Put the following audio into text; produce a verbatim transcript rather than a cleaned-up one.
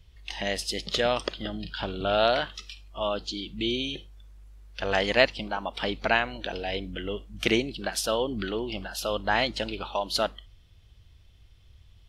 test chế cho nhóm color R G B cái này red chúng ta mà pay pram cái này blue green chúng ta số blue chúng ta số đáy trong cái home shot